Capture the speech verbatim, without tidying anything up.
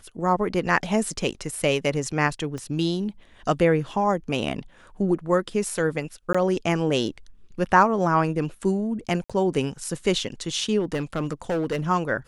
Robert did not hesitate to say that his master was mean, a very hard man who would work his servants early and late, without allowing them food and clothing sufficient to shield them from the cold and hunger.